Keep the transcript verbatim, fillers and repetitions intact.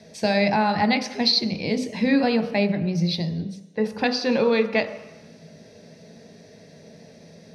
So um, our next question is, who are your favourite musicians? This question always gets